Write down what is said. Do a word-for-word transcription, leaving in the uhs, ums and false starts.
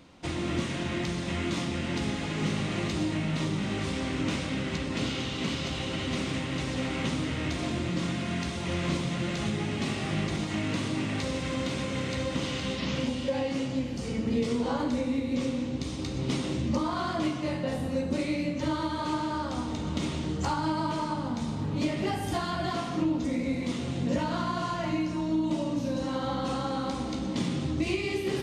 Маленька безлибидна, а яка сада круги.